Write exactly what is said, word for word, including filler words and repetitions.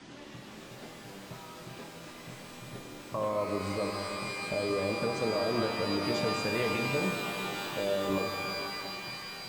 اه بالظبط. ايوه، يعني انت مثلا لو عندك ابلكيشن سريع جدا، آه،